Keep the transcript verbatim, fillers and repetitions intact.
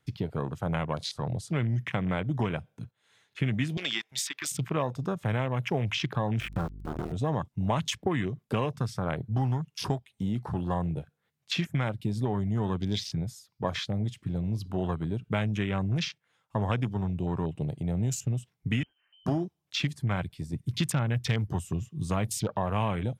dik yakaladı Fenerbahçe savunmasını ve mükemmel bir gol attı. Şimdi biz bunu yetmiş sekiz sıfır altıda Fenerbahçe on kişi kalmış görüyoruz ama maç boyu Galatasaray bunu çok iyi kullandı. Çift merkezli oynuyor olabilirsiniz. Başlangıç planınız bu olabilir. Bence yanlış ama hadi bunun doğru olduğuna inanıyorsunuz. Bir, bu çift merkezi iki tane temposuz Zayt ve Arağa ile